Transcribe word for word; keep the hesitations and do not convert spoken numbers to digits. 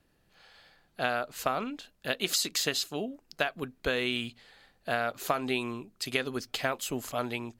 uh, fund. Uh, if successful, that would be uh, funding together with council funding